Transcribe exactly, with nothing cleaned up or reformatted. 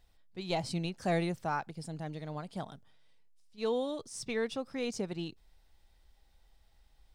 But yes, you need clarity of thought because sometimes you're going to want to kill him. Fuel spiritual creativity.